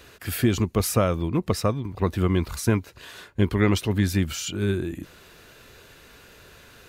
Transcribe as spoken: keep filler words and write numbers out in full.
que fez no passado, no passado relativamente recente, em programas televisivos.